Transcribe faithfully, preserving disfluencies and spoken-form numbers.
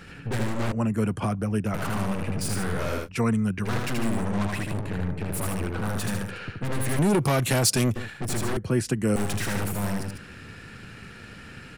then you might want to go to podbelly dot com and consider uh, joining the directory where more people can, can find your content. And if you're new to podcasting, it's a great place to go to try to find